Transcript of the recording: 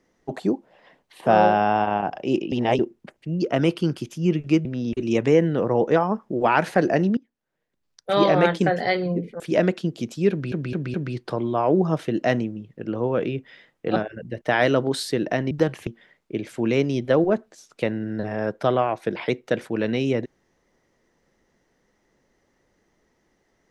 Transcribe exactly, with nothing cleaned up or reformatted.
طوكيو. ف اه. يعني في اماكن كتير جدا من اليابان رائعة. وعارفة الانمي، في اه، عارفة اماكن الانمي. كتير في اماكن كتير بي بي بي بيطلعوها في الانمي اللي هو ايه. اه. لا، ده تعالى بص الانمي ده في الفلاني دوت كان آه، طلع في الحتة الفلانية